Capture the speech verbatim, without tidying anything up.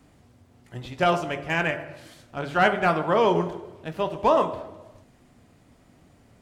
And she tells the mechanic, I was driving down the road, I felt a bump.